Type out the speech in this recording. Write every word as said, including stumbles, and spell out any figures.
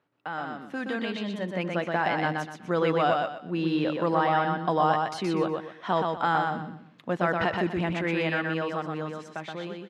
um, food donations and things like that, and that's really what we rely on a lot to help um, with our pet food pantry and our Meals on Wheels especially.